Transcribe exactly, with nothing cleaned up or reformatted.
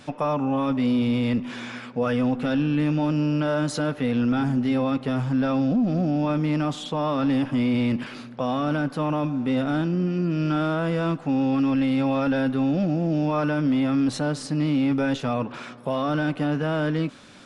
المقربين ويكلم الناس في المهد وكهلا ومن الصالحين قالت رب أنى يكون لي ولد ولم يمسسني بشر قال كذلك